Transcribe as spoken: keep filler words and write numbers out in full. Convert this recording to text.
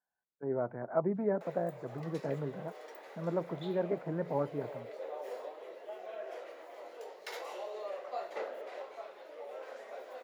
सही बात है यार। अभी भी यार पता है जब भी मुझे टाइम मिलता है ना, मैं मतलब कुछ भी करके खेलने पहुँच ही जाता हूँ।